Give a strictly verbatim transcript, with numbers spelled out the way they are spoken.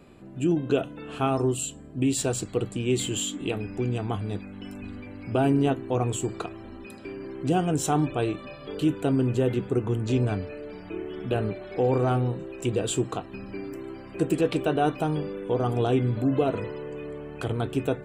juga harus bisa seperti Yesus yang punya magnet. Banyak orang suka. Jangan sampai kita menjadi pergunjingan dan orang tidak suka. Ketika kita datang, orang lain bubar karena kita